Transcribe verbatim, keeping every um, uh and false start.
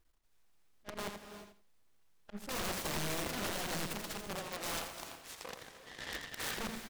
そうですよね。